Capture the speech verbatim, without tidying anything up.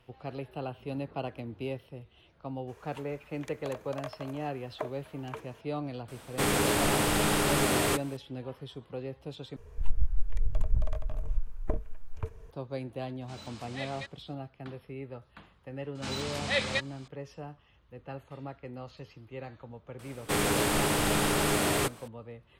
Buscarle instalaciones para que empiece, como buscarle gente que le pueda enseñar y a su vez financiación en las diferentes de su negocio y su proyecto. Eso sí. Estos veinte años acompañar a las personas que han decidido tener una idea, una empresa, de tal forma que no se sintieran como perdidos, como de